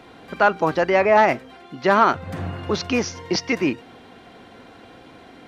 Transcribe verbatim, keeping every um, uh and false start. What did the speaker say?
अस्पताल पहुंचा दिया गया है, जहां उसकी स्थिति